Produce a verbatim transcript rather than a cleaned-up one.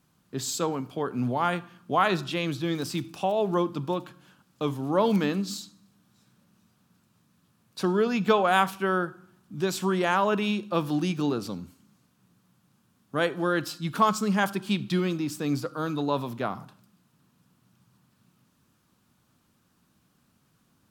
is so important. Why, why is James doing this? See, Paul wrote the book of Romans to really go after this reality of legalism, right? Where it's you constantly have to keep doing these things to earn the love of God.